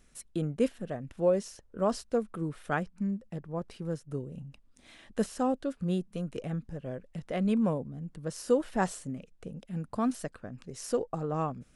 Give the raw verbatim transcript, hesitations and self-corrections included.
indifferent voice, Rostov grew frightened at what he was doing. The thought of meeting the emperor at any moment was so fascinating and consequently so alarming